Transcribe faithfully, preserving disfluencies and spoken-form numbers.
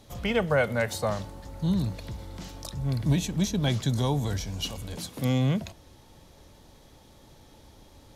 Pita bread next time. Mm. Mm. We should we should make to-go versions of this. Mm-hmm.